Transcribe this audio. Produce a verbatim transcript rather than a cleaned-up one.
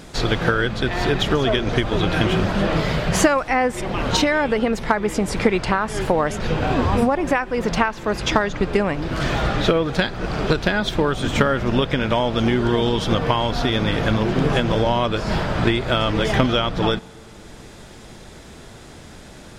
that occur. It's, it's, it's really getting people's attention. So as chair of the H I M S Privacy and Security Task Force, what exactly is the task force charged with doing? So the, ta the task force is charged with looking at all the new rules and the policy and the, and the, and the law that, the, um, that comes out to legislation